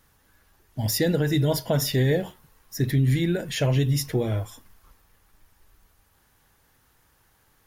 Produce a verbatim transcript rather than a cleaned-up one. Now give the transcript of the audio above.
Ancienne résidence princière, c'est une ville chargée d'histoire.